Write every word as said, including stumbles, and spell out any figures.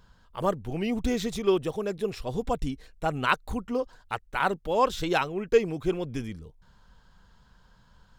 আমার বমি উঠে এসেছিল যখন একজন সহপাঠী তার নাক খুঁটল আর তারপর সেই আঙুলটাই মুখের মধ্যে দিল।